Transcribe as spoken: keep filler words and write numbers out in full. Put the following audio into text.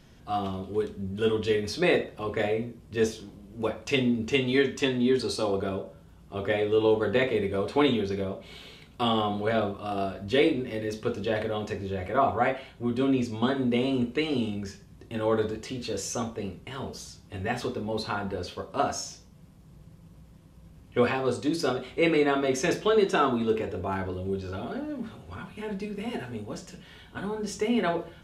uh, with little Jaden Smith, okay, just what, ten, ten years, ten years or so ago, okay, a little over a decade ago, twenty years ago. Um, we have uh, Jaden, and it's put the jacket on, take the jacket off, right? We're doing these mundane things in order to teach us something else. And that's what the Most High does for us. He'll have us do something. It may not make sense. Plenty of time we look at the Bible and we're just, oh, why we got to do that? I mean, what's the, I don't understand. I,